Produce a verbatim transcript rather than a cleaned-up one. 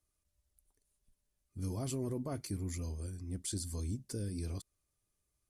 Wyłażą robaki różowe, nieprzyzwoite i roz...